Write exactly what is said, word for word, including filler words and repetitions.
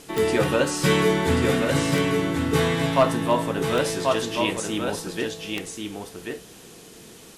into your verse, into your verse. Parts involved for the verse is just G and C most of it. Just G and C most of it.